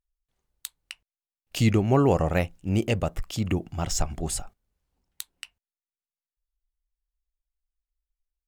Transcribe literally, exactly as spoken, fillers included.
Kido moluorore ni e bath kido mar sambusa.